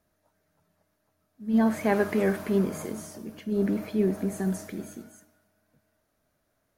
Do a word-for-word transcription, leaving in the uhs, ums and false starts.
Males have a pair of penises, which may be fused in some species.